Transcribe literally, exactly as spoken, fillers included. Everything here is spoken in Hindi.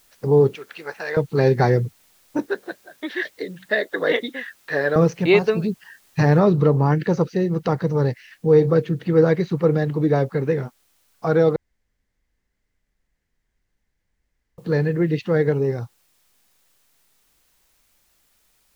वो चुटकी बजाएगा, फ्लैश गायब। इनफैक्ट भाई थैनोस के ये पास, तुम क्योंकि थैनोस ब्रह्मांड का सबसे वो ताकतवर है, वो एक बार चुटकी बजा के सुपरमैन को भी गायब कर देगा, और अगर प्लेनेट भी डिस्ट्रॉय कर देगा।